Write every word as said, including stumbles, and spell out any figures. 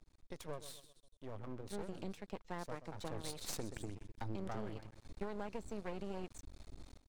It was your humble servant. Through the intricate fabric of generations. Simply and Indeed, bowing. Your legacy radiates